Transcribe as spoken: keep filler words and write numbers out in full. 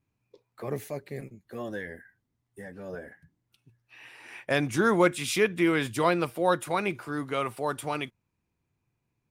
Go to fucking go there. Yeah, go there. And Drew, what you should do is join the four twenty crew. Go to four twenty